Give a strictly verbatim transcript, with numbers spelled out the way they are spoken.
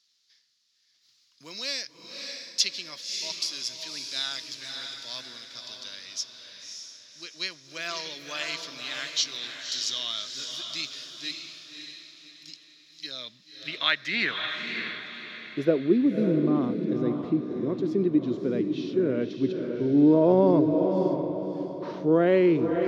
When we're ticking off boxes and feeling bad because we haven't read the Bible in a couple of days, we're well away from the actual desire, the the the, the, uh, the ideal. Is that we would be marked as a people, not just individuals, but a church which longs, prays,